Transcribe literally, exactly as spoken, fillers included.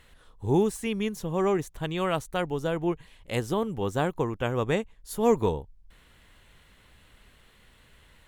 হো ছি মিন চহৰৰ স্থানীয় ৰাস্তাৰ বজাৰবোৰ এজন বজাৰ কৰোঁতাৰ বাবে স্বৰ্গ।